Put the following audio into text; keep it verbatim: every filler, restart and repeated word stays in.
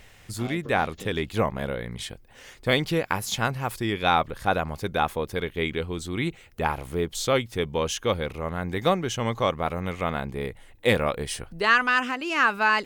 زوری در تلگرام ارائه میشد، تا اینکه از چند هفته قبل خدمات دفاتر غیر حضوری در وبسایت باشگاه رانندگان به شما کاربران راننده ارائه شد. در مرحله اول